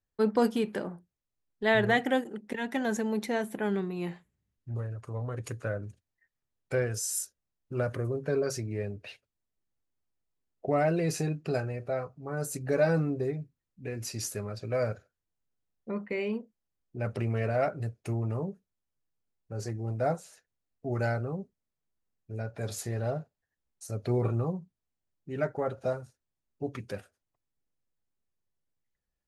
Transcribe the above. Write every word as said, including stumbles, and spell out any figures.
Muy poquito. La verdad Muy- creo, creo que no sé mucho de astronomía. Bueno, pues vamos a ver qué tal. Entonces, la pregunta es la siguiente. ¿Cuál es el planeta más grande del sistema solar? Ok. La primera, Neptuno. La segunda, Urano. La tercera, Saturno. Y la cuarta, Júpiter.